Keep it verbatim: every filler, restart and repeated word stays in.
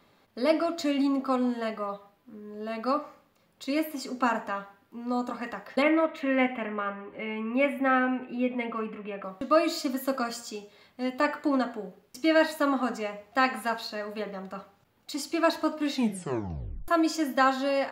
Lego czy Lincoln Lego? Lego? Czy jesteś uparta? No trochę tak. Leno czy Letterman? Nie znam jednego i drugiego. Czy boisz się wysokości? Tak pół na pół. Śpiewasz w samochodzie? Tak, zawsze, uwielbiam to. Czy śpiewasz pod prysznicem? Czasami się zdarzy,